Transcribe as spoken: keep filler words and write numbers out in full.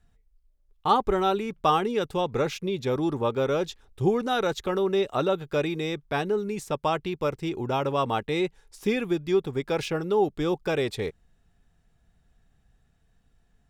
આ પ્રણાલી પાણી અથવા બ્રશની જરૂર વગર જ ધૂળના રજકણોને અલગ કરીને પૅનલની સપાટી પરથી ઉડાડવા માટે સ્થિરવિદ્યુત વિકર્ષણનો ઉપયોગ કરે છે.